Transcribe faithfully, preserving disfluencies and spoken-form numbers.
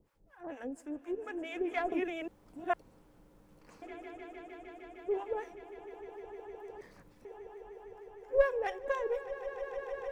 อ่านหนังสือพิมพ์วันนี้หรือยังพี่ลินรู้ไหมเรื่องนั้นกลายเป็น